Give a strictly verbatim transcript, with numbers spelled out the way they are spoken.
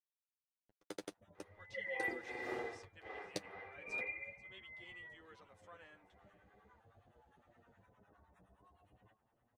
Our T V viewership is significant anyway, right? So, so maybe gaining viewers on the front end.